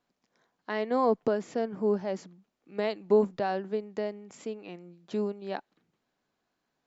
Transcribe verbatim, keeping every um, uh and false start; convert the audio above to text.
I know a person who has met both Davinder Singh and June Yap